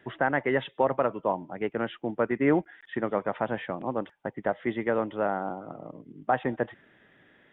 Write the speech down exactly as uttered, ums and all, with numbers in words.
buscant aquell esport per a tothom, aquell que no és competitiu, sinó que el que fa és això, no? Doncs activitat física doncs, de baixa intensitat